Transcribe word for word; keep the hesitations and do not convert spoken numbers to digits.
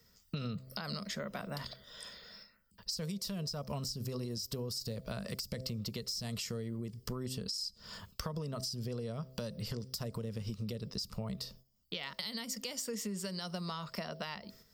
Mm. I'm not sure about that. So he turns up on Servilia's doorstep uh, expecting to get sanctuary with Brutus. Probably not Servilia, but he'll take whatever he can get at this point. Yeah, and I guess this is another marker that